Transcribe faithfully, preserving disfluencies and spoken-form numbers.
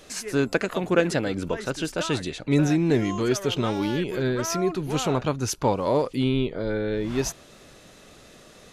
taka konkurencja na Xboxa trzysta sześćdziesiąt. Między innymi, bo jest też na Wii. Simultów wyszło naprawdę sporo i jest